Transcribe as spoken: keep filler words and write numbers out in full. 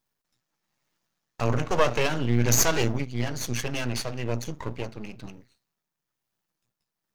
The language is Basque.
Aurreko batean Librezale wikian zuzenean esaldi batzuk kopiatu nituen.